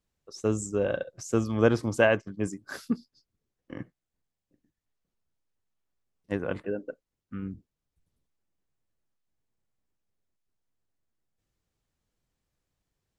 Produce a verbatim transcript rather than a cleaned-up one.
استاذ استاذ مدرس مساعد في الفيزياء. اسال كده انت. مم.